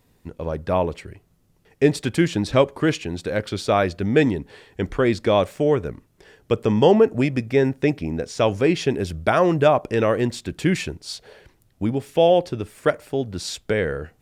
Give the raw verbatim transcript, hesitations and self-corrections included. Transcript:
of idolatry. Institutions help Christians to exercise dominion and praise God for them. But the moment we begin thinking that salvation is bound up in our institutions, we will fall to the fretful despair